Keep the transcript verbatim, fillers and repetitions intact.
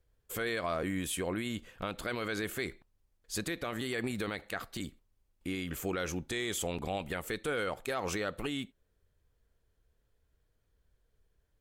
Faire a eu sur lui un très mauvais effet. C'était un vieil ami de McCarthy. Et il faut l'ajouter son grand bienfaiteur, car j'ai appris